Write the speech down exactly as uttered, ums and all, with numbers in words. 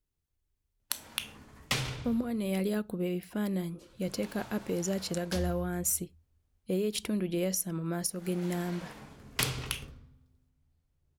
Omwana eyali akuba ebifaananyi yateeka apo eza kiragala wansi ey'ekitundu gye yassa mu maaso g'ennamba.